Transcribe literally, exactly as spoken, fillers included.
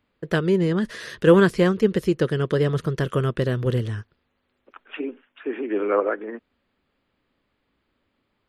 también y demás. Pero bueno, hacía un tiempecito que no podíamos contar con ópera en Burela. Sí, sí, sí, que la verdad que